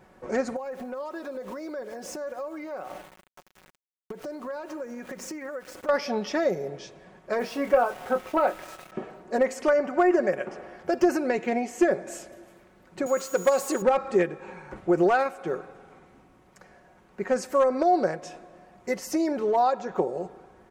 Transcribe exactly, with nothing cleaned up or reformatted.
His wife nodded in agreement and said, "Oh yeah." But then gradually you could see her expression change as she got perplexed and exclaimed, "Wait a minute, that doesn't make any sense." To which the bus erupted with laughter. Because for a moment, it seemed logical